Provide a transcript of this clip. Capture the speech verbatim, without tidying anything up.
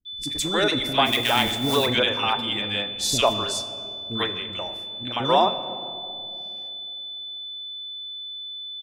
It's rare that you find a guy who's really good at hockey and then suffers greatly in golf. Am I wrong?